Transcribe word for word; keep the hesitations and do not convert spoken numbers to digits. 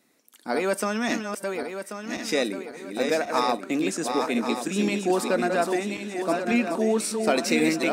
आ गई बात समझ में? चलिए, अगर आप इंग्लिश स्पोकन के फ्री में कोर्स करना चाहते हैं, कंप्लीट कोर्स साढ़े छः घंटे